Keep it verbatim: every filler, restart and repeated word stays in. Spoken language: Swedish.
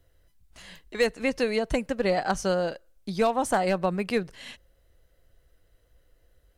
Jag vet, vet du, jag tänkte på det. Alltså, jag var så här, jag bara, men gud.